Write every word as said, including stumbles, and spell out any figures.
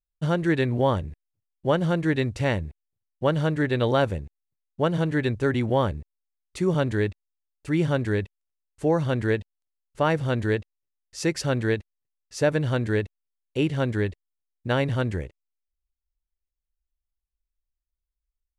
one hundred one, one hundred ten, one hundred eleven, one hundred thirty-one, two hundred, three hundred, four hundred, five hundred, six hundred, seven hundred, eight hundred, nine hundred.